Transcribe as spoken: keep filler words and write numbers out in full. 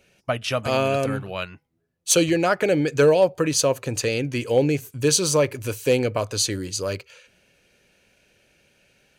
by jumping um, to the third one? So you're not going to, they're all pretty self-contained. The only, this is like the thing about the series. Like